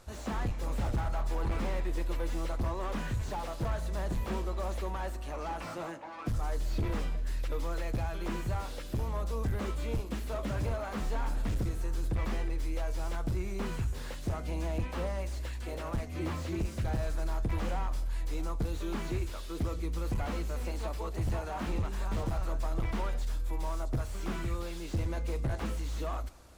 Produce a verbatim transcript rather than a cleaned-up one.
Então sacada Polirrap, vê que eu vejo da Colômbia. Chala forte, mete fogo, eu gosto mais do que relações. Partiu, eu vou legalizar. Fuma do verdinho, só pra relaxar. Esquecer dos problemas e viajar na brisa. Só quem é entende, quem não é critica. É natural e não prejudica. Pros blogs e pros caristas, sente a potência da rima. Toma tropa no ponte, fumão na pracinha. O M G, minha quebrada, esse J